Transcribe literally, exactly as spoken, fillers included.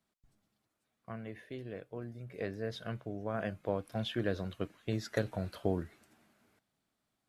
En effet, les holdings exercent un pouvoir important sur les entreprises qu'elles contrôlent.